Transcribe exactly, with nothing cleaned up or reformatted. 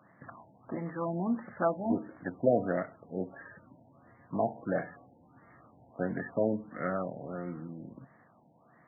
enjoyment, pleasure. The pleasure is not less. So the same uh, um,